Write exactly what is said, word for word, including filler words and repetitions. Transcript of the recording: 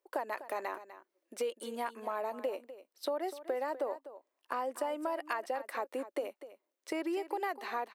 ᱠᱟᱱᱟᱜ ᱠᱟᱱᱟ ᱡᱮ ᱤᱧᱟᱹᱜ ᱢᱟᱲᱟᱝ ᱨᱮ ᱥᱚᱨᱮᱥ ᱯᱮᱲᱟ ᱫᱚ ᱟᱞᱡᱟᱭᱢᱟᱨ ᱟᱡᱟᱨ ᱠᱷᱟᱹᱛᱤᱨ ᱛᱮ ᱪᱟᱹᱨᱤᱭᱟᱹ ᱠᱚᱱᱟ ᱫᱷᱟᱨ